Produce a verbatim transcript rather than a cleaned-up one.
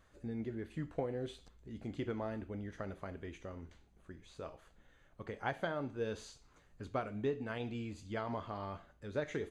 and then give you a few pointers that you can keep in mind when you're trying to find a bass drum for yourself. Okay, I found this. It's about a mid nineties Yamaha. It was actually a